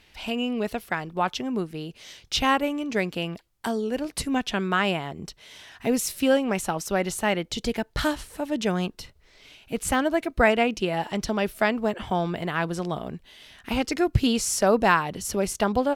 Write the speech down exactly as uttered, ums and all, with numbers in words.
hanging with a friend, watching a movie, chatting and drinking, a little too much on my end. I was feeling myself, so I decided to take a puff of a joint. It sounded like a bright idea until my friend went home and I was alone. I had to go pee so bad, so I stumbled